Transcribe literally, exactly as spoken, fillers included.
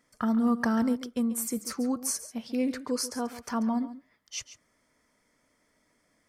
Anorganik-Instituts erhielt Gustav Tammann